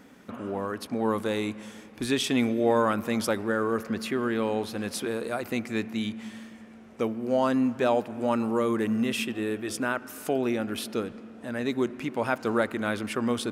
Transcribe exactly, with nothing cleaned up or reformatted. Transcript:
war. It's more of a positioning war on things like rare earth materials, and it's, uh, I think that the, the One Belt, One Road initiative is not fully understood. And I think what people have to recognize, I'm sure most of